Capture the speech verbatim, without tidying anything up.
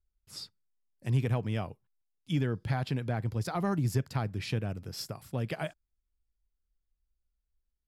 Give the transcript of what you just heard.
and he could help me out, either patching it back in place. I've already zip tied the shit out of this stuff. Like I,